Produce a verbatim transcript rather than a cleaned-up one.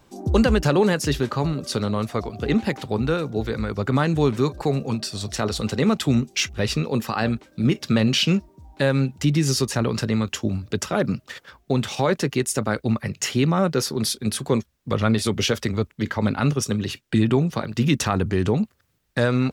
Und damit hallo und herzlich willkommen zu einer neuen Folge unserer Impact-Runde, wo wir immer über Gemeinwohl, Wirkung und soziales Unternehmertum sprechen und vor allem mit Menschen, ähm, die dieses soziale Unternehmertum betreiben. Und heute geht es dabei um ein Thema, das uns in Zukunft wahrscheinlich so beschäftigen wird wie kaum ein anderes, nämlich Bildung, vor allem digitale Bildung. Ähm,